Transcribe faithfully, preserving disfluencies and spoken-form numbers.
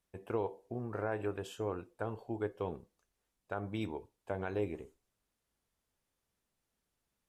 penetró un rayo de sol tan juguetón, tan vivo, tan alegre.